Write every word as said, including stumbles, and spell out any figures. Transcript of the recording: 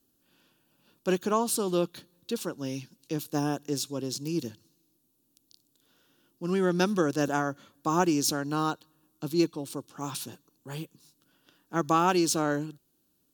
But it could also look differently if that is what is needed. When we remember that our bodies are not a vehicle for profit, right? Our bodies are